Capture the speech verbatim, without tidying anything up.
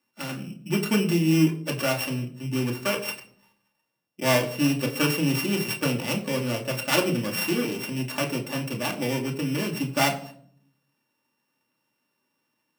Um, which one do you address and, and deal with first? Well, see, the first thing you see is a sprained ankle, and you're like, that's got to be the most serious, and you try to attend to that. Well, within minutes, you've got